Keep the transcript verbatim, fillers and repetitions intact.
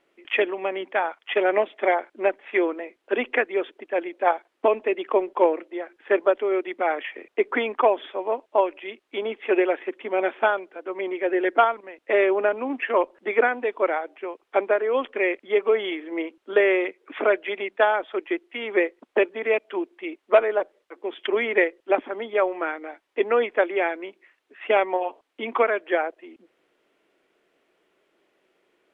C'è l'umanità, c'è la nostra nazione, ricca di ospitalità, ponte di concordia, serbatoio di pace. E qui in Kosovo, oggi, inizio della settimana santa, Domenica delle Palme, è un annuncio di grande coraggio, andare oltre gli egoismi, le fragilità soggettive, per dire a tutti, vale la pena costruire la famiglia umana, e noi italiani siamo incoraggiati